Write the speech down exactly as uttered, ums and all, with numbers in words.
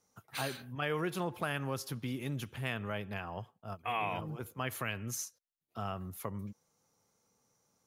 I, my original plan was to be in Japan right now um, oh. you know, with my friends um, from